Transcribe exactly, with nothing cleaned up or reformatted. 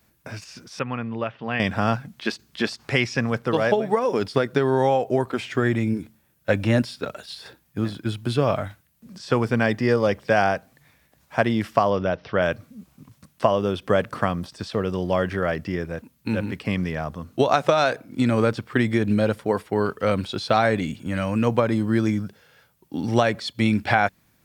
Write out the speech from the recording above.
Someone in the left lane, huh? Just just pacing with the, the right whole lane? row. It's like they were all orchestrating against us. It was it was bizarre. So with an idea like that, how do you follow that thread? Follow those breadcrumbs to sort of the larger idea that, mm-hmm. that became the album? Well, I thought, you know, that's a pretty good metaphor for um, society. You know, nobody really likes being passed